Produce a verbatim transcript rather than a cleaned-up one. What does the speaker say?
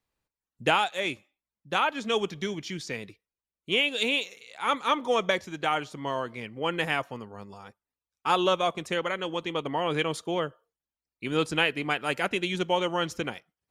Do- hey, Dodgers know what to do with you, Sandy. He ain't. He, I'm. I'm going back to the Dodgers tomorrow again. One and a half on the run line. I love Alcantara, but I know one thing about the Marlins: they don't score. Even though tonight they might like. I think they use up all their runs tonight.